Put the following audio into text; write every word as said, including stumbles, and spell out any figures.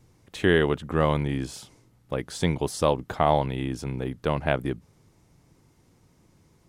bacteria which grow in these like single-celled colonies, and they don't have the